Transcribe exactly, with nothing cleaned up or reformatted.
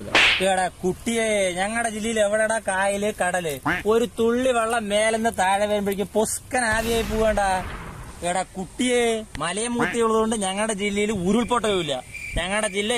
എടാ കുട്ടിയെ, ഞങ്ങളുടെ ജില്ലയിൽ എവിടെടാ കായല് കടല്? ഒരു തുള്ളി വെള്ളം മേലെന്ന് താഴെ വരുമ്പോഴേക്കും പൊസ്കൻ ആവിയായി പോവേണ്ട. എടാ കുട്ടിയെ, മലയും മൂത്തിയുള്ളതുകൊണ്ട് ഞങ്ങളുടെ ജില്ലയിൽ ഉരുൾപൊട്ടവുമില്ല. ഞങ്ങളുടെ ജില്ല